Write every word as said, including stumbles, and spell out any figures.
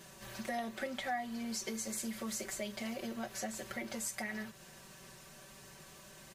The printer I use is a C four six eighty. It works as a printer scanner.